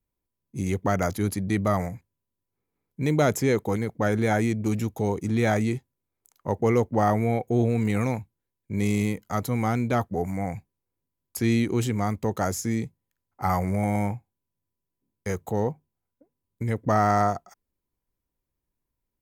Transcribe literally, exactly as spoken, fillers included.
ìyípadà tí ó ti dé bá wọn. Nígbà tí ẹ̀kọ́ nípa ilé ayé dojúkọ ilé ayé, ọ̀pọ̀lọpọ̀ àwọn ohun mìíràn ni a tún máa ń dàpọ̀ mọ́, tí ó sì máa ń tọ́ka sí àwọn ẹ̀kọ́ nípa